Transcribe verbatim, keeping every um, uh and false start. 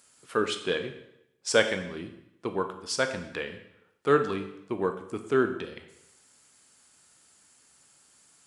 the first day. Secondly, the work of the second day. Thirdly, the work of the third day.